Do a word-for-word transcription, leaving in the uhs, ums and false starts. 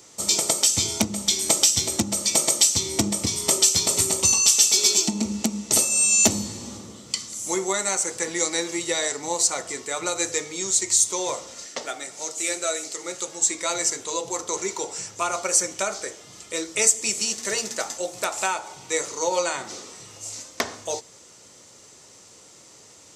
Muy buenas, este es Lionel Villahermosa, quien te habla desde Music Store, la mejor tienda de instrumentos musicales en todo Puerto Rico, para presentarte el S P D treinta Octapad de Roland.